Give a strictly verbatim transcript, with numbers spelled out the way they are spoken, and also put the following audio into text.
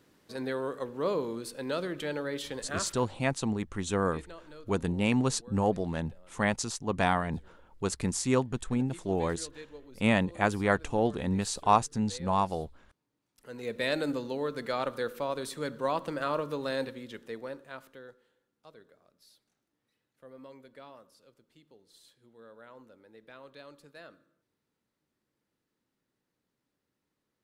And there arose another generation after is still handsomely preserved, where the nameless nobleman, Francis Le Baron, was concealed between the floors, and, as we are told in Miss Austen's novel, and they abandoned the Lord, the God of their fathers, who had brought them out of the land of Egypt. They went after other gods from among the gods of the peoples who were around them, and they bowed down to them.